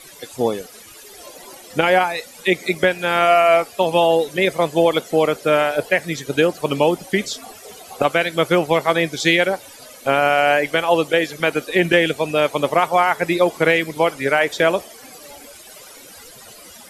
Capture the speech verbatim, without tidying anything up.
voor je? Nou ja, ik, ik ben uh, toch wel meer verantwoordelijk voor het, uh, het technische gedeelte van de motorfiets. Daar ben ik me veel voor gaan interesseren. Uh, ik ben altijd bezig met het indelen van de, van de vrachtwagen die ook gereden moet worden. Die rijd ik zelf.